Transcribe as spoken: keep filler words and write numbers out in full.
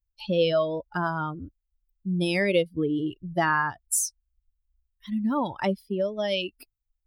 pale um, narratively that, I don't know, I feel like